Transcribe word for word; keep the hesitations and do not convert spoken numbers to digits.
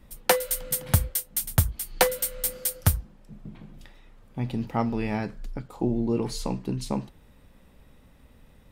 I can probably add a cool little something something.